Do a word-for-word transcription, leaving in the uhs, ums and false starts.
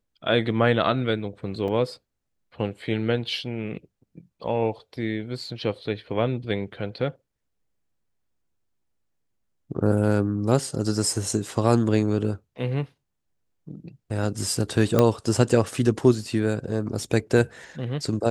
allgemeine Anwendung von sowas von vielen Menschen auch die Wissenschaft sich voranbringen könnte. Ähm, was? Also, dass es voranbringen würde. Mhm, Ja, das ist natürlich auch, das hat ja auch viele positive ähm, Aspekte. mhm, Zum